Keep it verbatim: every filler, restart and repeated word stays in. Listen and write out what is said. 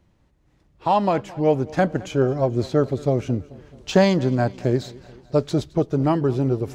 How much will the temperature of the surface ocean change in that case? Let's just put the numbers into the